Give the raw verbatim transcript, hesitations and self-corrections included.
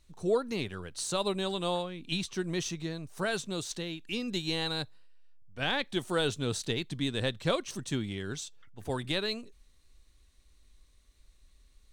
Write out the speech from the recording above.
coordinator at Southern Illinois, Eastern Michigan, Fresno State, Indiana, back to Fresno State to be the head coach for two years before getting